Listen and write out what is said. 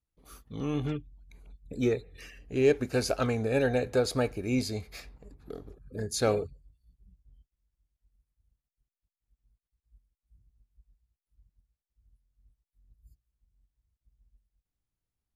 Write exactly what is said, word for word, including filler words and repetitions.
Hmm. Yeah, yeah, because I mean the internet does make it easy, and so